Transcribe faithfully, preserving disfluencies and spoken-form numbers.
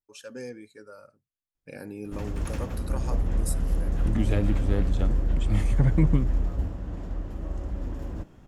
وشبابي كده. يعني لو جربت تروحها هتتبسط يعني. Güzeldi güzeldi canım. Şimdi